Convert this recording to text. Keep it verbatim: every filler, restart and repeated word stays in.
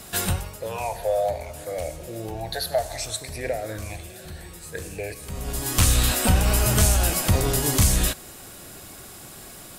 اه ف... ف... وتسمع قصص كتير عن ان ال...